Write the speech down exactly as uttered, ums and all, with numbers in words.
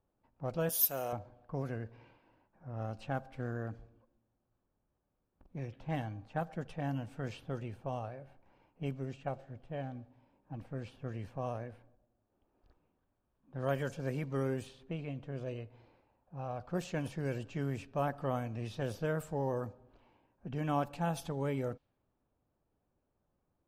But let's uh, go to uh, chapter ten. Chapter ten and verse thirty-five. Hebrews chapter ten and verse thirty-five. The writer to the Hebrews, speaking to the uh, Christians who had a Jewish background, he says, "Therefore, do not cast away your